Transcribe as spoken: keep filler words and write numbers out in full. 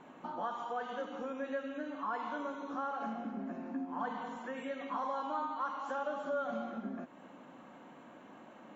Баспайды көңілімнің айдының қары, ай түспеген аламан ат жарысы.